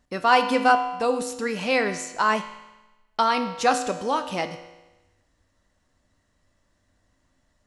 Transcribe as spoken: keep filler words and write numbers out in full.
If I give up those three hairs, I... I'm just a blockhead.